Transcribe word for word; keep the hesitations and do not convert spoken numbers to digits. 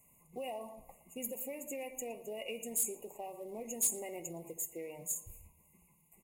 Well, he's the first director of the agency to have emergency management experience.